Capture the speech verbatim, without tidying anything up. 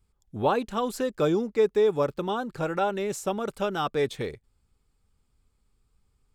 White હાઉસે કહ્યું કે તે વર્તમાન ખરડાને સમર્થન આપે છે.